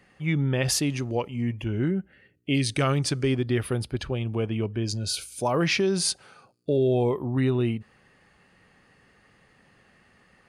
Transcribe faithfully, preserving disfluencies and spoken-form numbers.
you message what you do is going to be the difference between whether your business flourishes or really